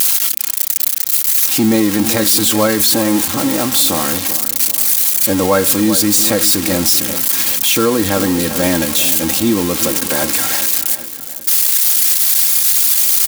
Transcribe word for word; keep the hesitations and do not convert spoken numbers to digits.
He may even text his wife saying, "Honey, I'm sorry." And the wife will use these texts against me, surely having the advantage, and he will look like the bad guy.